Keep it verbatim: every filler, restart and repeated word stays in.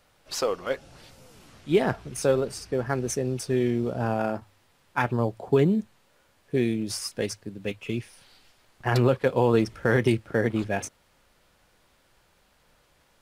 episode, right? Yeah, so let's go hand this in to uh, Admiral Quinn, who's basically the big chief, and look at all these purdy, purdy vessels.